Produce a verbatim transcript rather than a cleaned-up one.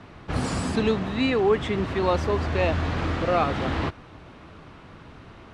С любви очень философская фраза.